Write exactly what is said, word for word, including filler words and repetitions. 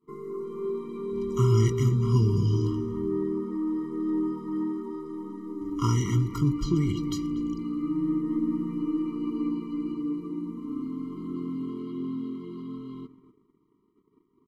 I am whole. I am complete.